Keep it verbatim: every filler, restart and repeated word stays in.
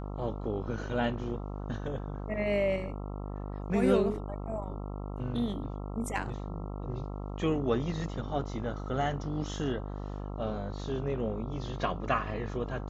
哦，狗和荷兰猪。对，那个、我有个朋友，嗯，嗯你讲，你就是我一直挺好奇的，荷兰猪是，呃，是那种一直长不大，还是说它